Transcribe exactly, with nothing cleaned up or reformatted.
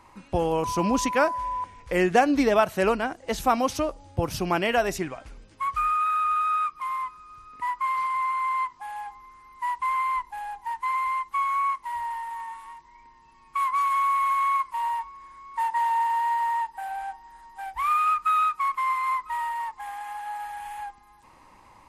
por su música, el dandy de Barcelona es famoso por su manera de silbar.